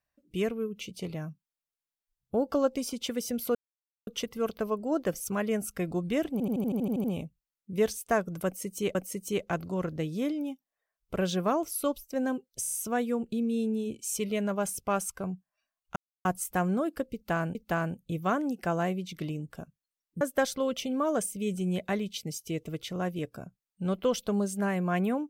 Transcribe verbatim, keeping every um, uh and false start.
Первые учителя. Около тысяча восемьсот четвёртого года в Смоленской губернии, в верстах двадцати от города Ельни, проживал в собственном своем имении селе Новоспасском отставной капитан Иван Николаевич Глинка. У нас дошло очень мало сведений о личности этого человека, но то, что мы знаем о нем,